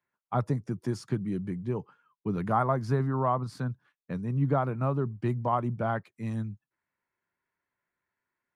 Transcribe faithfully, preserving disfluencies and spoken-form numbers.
I think that this could be a big deal with a guy like Xavier Robinson, and then you got another big body back in